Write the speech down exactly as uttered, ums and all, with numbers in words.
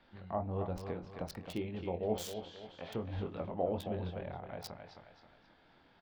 og noget, der skal, der skal tjene vores sundhed, eller vores velvære. Altså.